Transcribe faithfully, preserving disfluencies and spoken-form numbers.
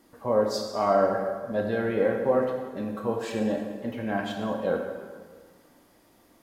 Ports are Madurai Airport and Cochin International Airport.